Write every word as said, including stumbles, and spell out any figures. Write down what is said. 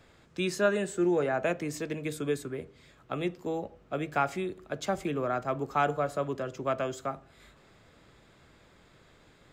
तीसरा दिन शुरू हो जाता है। तीसरे दिन की सुबह सुबह अमित को अभी काफ़ी अच्छा फील हो रहा था, बुखार उखार सब उतर चुका था उसका।